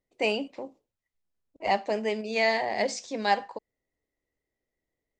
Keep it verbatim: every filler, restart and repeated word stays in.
tempo. A pandemia acho que marcou